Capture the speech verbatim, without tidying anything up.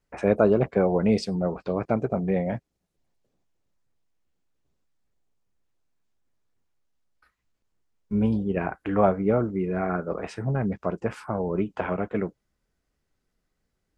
Ese detalle les quedó buenísimo, me gustó bastante también, ¿eh? Mira, lo había olvidado. Esa es una de mis partes favoritas, ahora que lo